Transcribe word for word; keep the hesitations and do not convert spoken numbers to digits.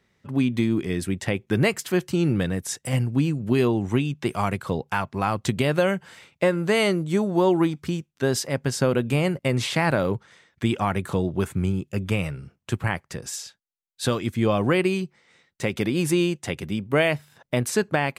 What we do is we take the next fifteen minutes and we will read the article out loud together, and then you will repeat this episode again and shadow the article with me again to practice. So if you are ready, take it easy, take a deep breath, and sit back